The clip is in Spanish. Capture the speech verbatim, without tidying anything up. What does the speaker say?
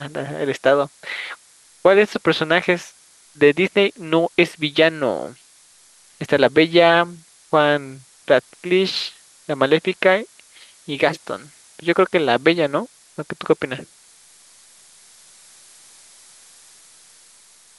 Anda, el estado. ¿Cuál de estos personajes de Disney no es villano? Está la Bella, Juan Radcliffe, la Maléfica y Gaston. Yo creo que la Bella, ¿no? ¿Tú qué opinas?